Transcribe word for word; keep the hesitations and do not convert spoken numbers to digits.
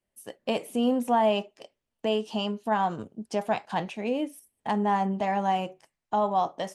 It seems like they came from different countries, and then they're like, "Oh, well, this